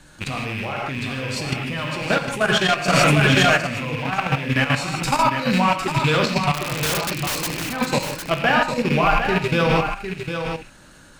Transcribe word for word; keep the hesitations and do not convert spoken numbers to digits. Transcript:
Tommy Watkinsville City Council helped flesh out some flesh out some for a while here now. So talk in Watkinsville, Watkinsville City Council about the Watkinsville, Watkinsville